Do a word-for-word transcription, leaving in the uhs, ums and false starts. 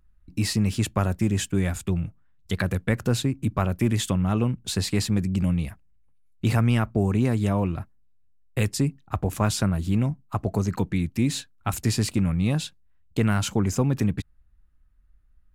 η συνεχής παρατήρηση του εαυτού μου και κατ' επέκταση η παρατήρηση των άλλων σε σχέση με την κοινωνία. Είχα μία απορία για όλα. Έτσι αποφάσισα να γίνω αποκωδικοποιητής αυτής της κοινωνίας και να ασχοληθώ με την επιστήμη.